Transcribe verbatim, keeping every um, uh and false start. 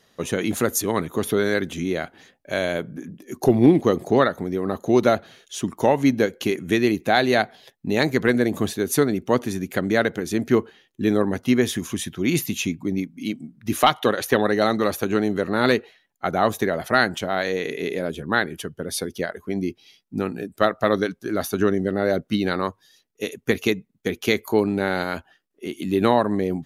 cioè inflazione, costo dell'energia, eh, comunque ancora come dire, una coda sul Covid che vede l'Italia neanche prendere in considerazione l'ipotesi di cambiare per esempio le normative sui flussi turistici, quindi i, di fatto stiamo regalando la stagione invernale ad Austria, alla Francia e, e alla Germania, cioè per essere chiari, quindi non, par, parlo del, della stagione invernale alpina, no? Eh, perché, perché con uh, le norme